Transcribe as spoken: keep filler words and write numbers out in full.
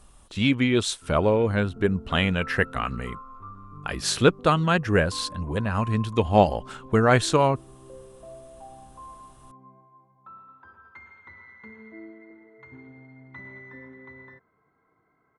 Devious fellow has been playing a trick on me. I slipped on my dress and went out into the hall, where I saw